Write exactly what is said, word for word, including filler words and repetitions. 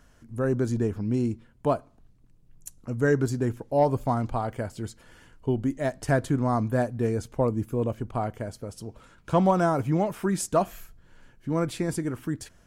Very busy day for me, but a very busy day for all the fine podcasters who will be at Tattooed Mom that day as part of the Philadelphia Podcast Festival. Come on out. If you want free stuff, if you want a chance to get a free t-